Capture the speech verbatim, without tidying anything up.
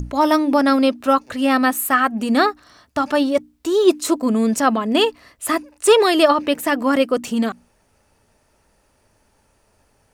पलङ बनाउने प्रक्रियामा साथ दिन तपाईँ यति इच्छुक हुनुहुन्छ भन्ने साँच्चै मैले अपेक्षा गरेको थिइनँ।